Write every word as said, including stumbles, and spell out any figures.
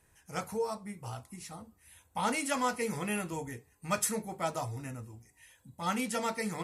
रखो आप भी भारत की शान। पानी जमा कहीं होने न दोगे, मच्छरों को पैदा होने न दोगे। पानी जमा कहीं